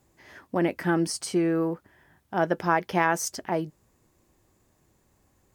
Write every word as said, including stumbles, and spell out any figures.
when it comes to uh, the podcast. I